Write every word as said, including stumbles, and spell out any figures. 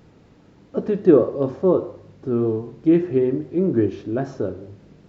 a tutor offered to give him English lesson